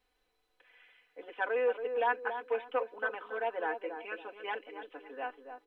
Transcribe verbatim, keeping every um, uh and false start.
El desarrollo de este plan ha supuesto una mejora de la atención social en nuestra ciudad.